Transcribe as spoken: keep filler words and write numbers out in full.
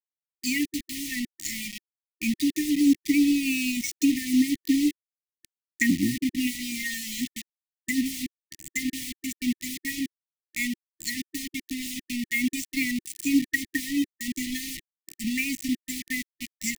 Yeah, because uh, in two thousand three, Steve met me, and basically uh, I was I was presentation, and I started to work in the industry, and since that time until now, amazing progress has